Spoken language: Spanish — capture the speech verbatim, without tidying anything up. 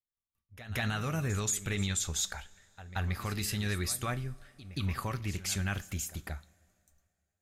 Ganadora de dos premios Oscar, al mejor diseño de vestuario y mejor dirección artística.